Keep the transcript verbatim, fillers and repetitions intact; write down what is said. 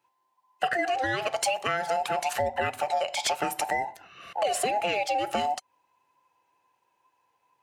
Occurred live at the two thousand twenty-four Bradford Literature Festival. Disengaging event.